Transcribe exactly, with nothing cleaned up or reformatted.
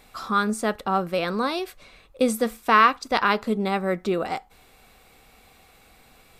concept of van life is the fact that I could never do it.